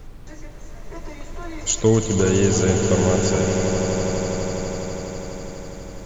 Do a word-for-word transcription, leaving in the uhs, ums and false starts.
что у тебя есть за информация